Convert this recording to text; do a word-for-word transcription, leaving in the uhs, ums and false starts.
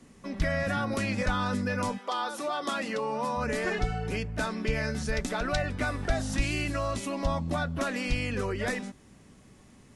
Que era muy grande no pasó a mayores, y también se caló el campesino, sumó cuatro al hilo y hay